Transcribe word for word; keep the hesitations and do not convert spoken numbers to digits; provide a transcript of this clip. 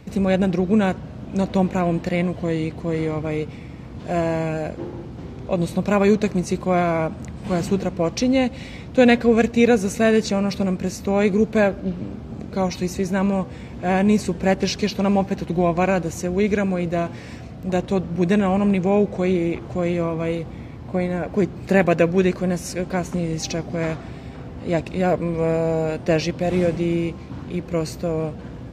Imamo jedna drugu na, na tom pravom terenu koji, koji ovaj, e, odnosno pravoj utakmici koja, koja sutra počinje. To je neka uvertira za sledeće, ono što nam predstoji. Grupe, kao što i svi znamo, e, nisu preteške, što nam opet odgovara da se uigramo i da, da to bude na onom nivou koji, koji, ovaj, koji, na, koji treba da bude i koji nas kasnije isčekuje jak, ja, teži period i, i prosto